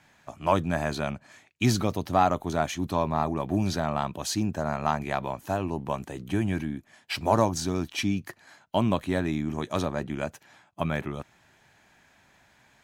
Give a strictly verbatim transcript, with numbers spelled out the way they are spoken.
A nagy nehezen, izgatott várakozás jutalmául a bunzenlámpa színtelen lángjában fellobbant egy gyönyörű, smaragdzöld csík, annak jeléül, hogy az a vegyület, amelyről a